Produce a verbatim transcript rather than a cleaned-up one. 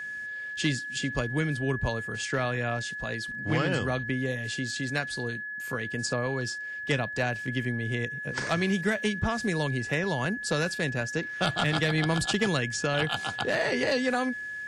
She's she played women's water polo for Australia. She plays women's wow. rugby. Yeah, she's she's an absolute freak. And so I always get up Dad for giving me hair. I mean, he gra- he passed me along his hairline, so that's fantastic, and gave me Mum's chicken legs. So yeah, yeah, you know.